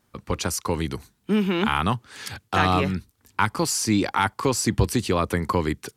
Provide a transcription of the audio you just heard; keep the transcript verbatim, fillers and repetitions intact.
počas covidu. Mm-hmm. Áno. Tak um, je. Ako si, ako si pocítila ten COVID?